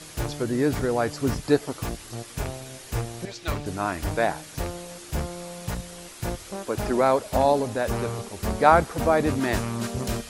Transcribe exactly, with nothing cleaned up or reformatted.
for the Israelites was difficult. There's no denying that. But throughout all of that difficulty, God provided manna.